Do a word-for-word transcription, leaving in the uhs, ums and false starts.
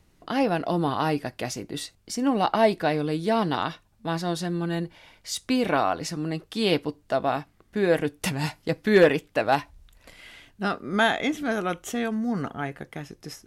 Aivan oma aikakäsitys. Sinulla aika ei ole jana, vaan se on semmoinen spiraali, semmoinen kieputtava, pyörryttävä ja pyörittävä. No mä ensimmäisellä, että se ei ole mun aikakäsitys.